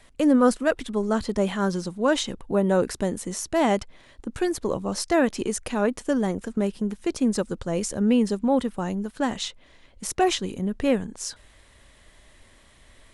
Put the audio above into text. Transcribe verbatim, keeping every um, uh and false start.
In the most reputable latter-day houses of worship, where no expense is spared, the principle of austerity is carried to the length of making the fittings of the place a means of mortifying the flesh, especially in appearance.